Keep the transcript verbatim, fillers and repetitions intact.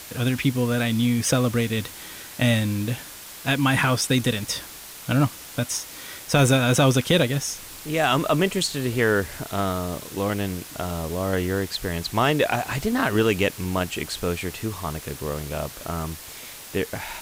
Other people that I knew celebrated, and at my house they didn't. I don't know. That's so as, a, as I was a kid, I guess. Yeah, I'm I'm interested to hear, uh, Lauren and uh, Laura, your experience. Mine, I, I did not really get much exposure to Hanukkah growing up. Um, there,